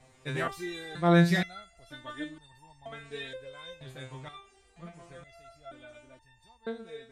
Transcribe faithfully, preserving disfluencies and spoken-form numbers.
El diòxid valenciana, pues en cualquier momento del año, en esta época, bueno, pues en esta isla de la, de la Chenchove, de